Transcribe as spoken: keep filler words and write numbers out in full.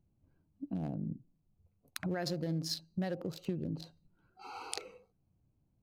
um, residents, medical students?